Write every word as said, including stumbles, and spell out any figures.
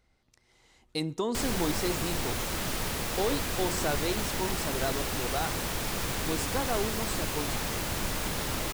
Entonces Moisés dijo: Hoy os habéis consagrado a Jehová, pues cada uno se ha consagrado.